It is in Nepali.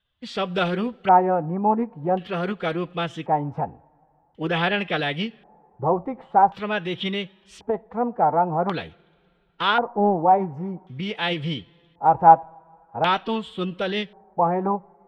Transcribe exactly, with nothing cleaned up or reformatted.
यी शब्दहरू प्राय निमोनिक यन्त्रहरूका रूपमा सिकाइन्छन्। उदाहरणका लागि भौतिक शास्त्रमा देखिने स्पेक्ट्रमका रङहरूलाई आरओवाइजी बीआईभी अर्थात् रातो, सुन्तले, पहेँलो